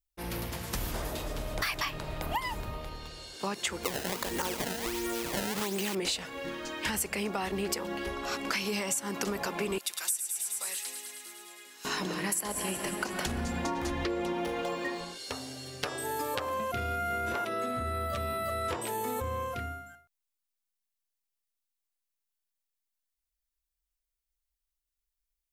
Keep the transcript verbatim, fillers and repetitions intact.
बहुत छोटे होने का नाम रहूंगी हमेशा, यहाँ से कहीं बाहर नहीं जाऊंगी। आपका ये एहसान तो मैं कभी नहीं चुका सकती, पर हमारा साथ यही तक का था।